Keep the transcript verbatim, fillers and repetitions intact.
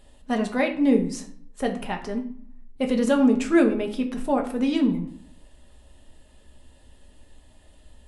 "That is great news," said the captain. "If it is only true, we may keep the fort for the Union."